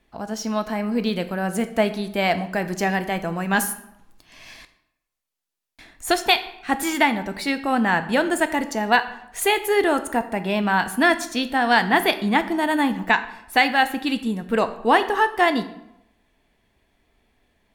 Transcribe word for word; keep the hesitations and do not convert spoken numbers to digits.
私もタイムフリーでこれは絶対聞いてもう一回ぶち上がりたいと思います。そしてはちじ台の特集コーナービヨンドザカルチャーは、不正ツールを使ったゲーマーすなわちチーターはなぜいなくならないのか、サイバーセキュリティのプロホワイトハッカーに